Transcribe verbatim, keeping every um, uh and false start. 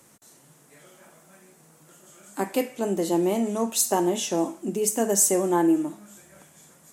Aquest plantejament no obstant això dista de ser unànime.